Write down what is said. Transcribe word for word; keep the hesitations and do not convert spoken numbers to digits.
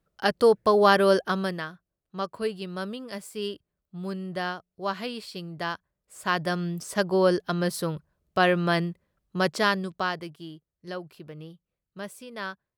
ꯑꯇꯣꯞꯄ ꯋꯥꯔꯣꯜ ꯑꯃꯅ ꯃꯈꯣꯏꯒꯤ ꯃꯃꯤꯡ ꯑꯁꯤ ꯃꯨꯟꯗ ꯋꯥꯍꯩꯁꯤꯡꯗ ꯁꯥꯗꯝ ꯁꯒꯣꯜ ꯑꯃꯁꯨꯡ ꯕꯔꯃꯟ ꯃꯆꯥꯅꯨꯄꯥꯗꯒꯤ ꯂꯧꯈꯤꯕꯅꯤ, ꯃꯁꯤꯅ